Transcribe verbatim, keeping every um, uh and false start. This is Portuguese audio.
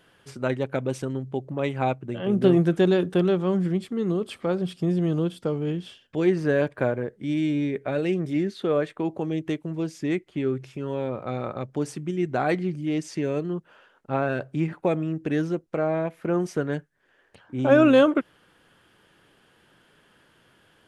a cidade acaba sendo um pouco mais rápida, É, então, entendeu? ainda até, le- até levar uns vinte minutos, quase uns quinze minutos, talvez. Pois é, cara. E além disso, eu acho que eu comentei com você que eu tinha a, a, a possibilidade de esse ano a, ir com a minha empresa para a França, né? Aí eu E lembro